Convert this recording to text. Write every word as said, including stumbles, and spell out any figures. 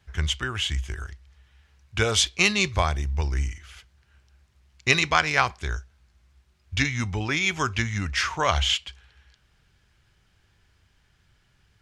conspiracy theory. Does anybody believe, anybody out there, do you believe or do you trust